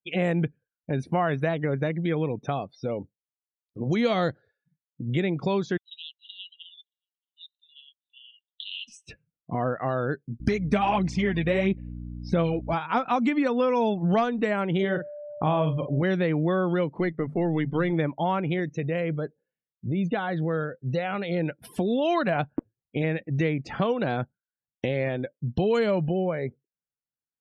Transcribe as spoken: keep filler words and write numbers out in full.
And as far as that goes, that could be a little tough. So we are getting closer. Our, our big dogs here today. So uh, I'll give you a little rundown here of where they were real quick before we bring them on here today. But these guys were down in Florida in Daytona. And boy, oh boy,